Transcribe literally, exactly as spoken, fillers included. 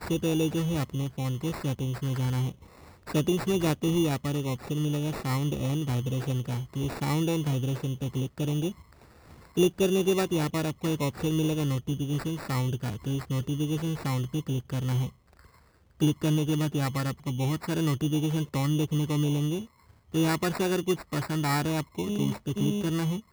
सबसे पहले जो है अपने फ़ोन के सेटिंग्स में जाना है। सेटिंग्स में जाते ही यहाँ पर एक ऑप्शन मिलेगा साउंड एंड वाइब्रेशन का, तो ये साउंड एंड वाइब्रेशन पे क्लिक करेंगे। क्लिक करने के बाद यहाँ पर आपको एक ऑप्शन मिलेगा नोटिफिकेशन साउंड का, तो इस नोटिफिकेशन साउंड पे क्लिक करना है। क्लिक करने के बाद यहाँ पर आपको बहुत सारे नोटिफिकेशन टोन देखने को मिलेंगे, तो यहाँ पर से अगर कुछ पसंद आ रहा है आपको तो उस पर क्लिक करना है।